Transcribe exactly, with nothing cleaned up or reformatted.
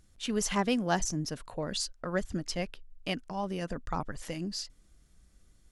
She was having lessons, of course, arithmetic and all the other proper things.